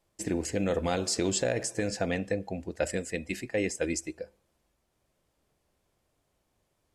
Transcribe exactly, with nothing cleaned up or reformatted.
La distribución normal se usa extensamente en computación científica y estadística.